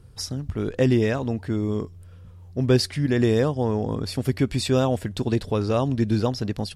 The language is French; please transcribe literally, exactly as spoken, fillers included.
simple, L et R, donc euh, on bascule L et R, euh, si on fait que appuyer sur R, on fait le tour des trois armes, ou des deux armes, ça dépend si